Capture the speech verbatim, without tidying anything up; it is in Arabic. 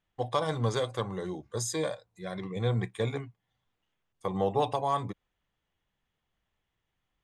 مقتنع ان المزايا اكتر من العيوب، بس يعني بما اننا بنتكلم، فالموضوع طبعا